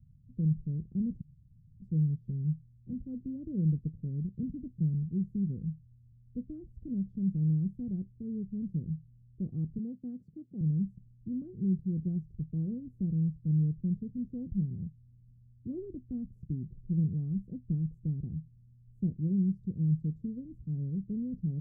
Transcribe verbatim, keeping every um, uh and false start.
Phone port on the answering machine and plug the other end of the cord into the phone receiver. The fax connections are now set up for your printer. For optimal fax performance, you might need to adjust the following settings from your printer control panel. Lower the fax speed to prevent loss of fax data. Set rings to answer two rings higher than your telephone.